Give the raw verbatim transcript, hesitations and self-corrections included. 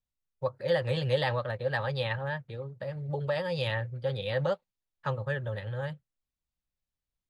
Hoặc ý là nghĩ là nghỉ làm, hoặc là kiểu làm ở nhà thôi á, kiểu bán buôn bán ở nhà cho nhẹ bớt, không cần phải đồ nặng nữa ấy.